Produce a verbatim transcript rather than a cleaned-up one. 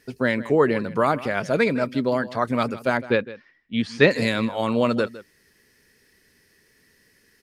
Fran Corey in the broadcast. I think enough people aren't talking about the fact that you sent him on one of the